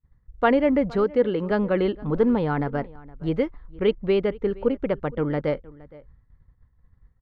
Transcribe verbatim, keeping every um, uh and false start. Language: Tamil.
பனிரண்டு ஜோதிர்லிங்கங்களில் முதன்மையானவர். இது ரிக்வேதத்தில் குறிப்பிடப்பட்டுள்ளது.